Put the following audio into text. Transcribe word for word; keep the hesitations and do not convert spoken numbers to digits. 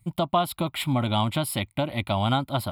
तपास कक्ष मडगांवच्या सॅक्टर एकावनांत आसा.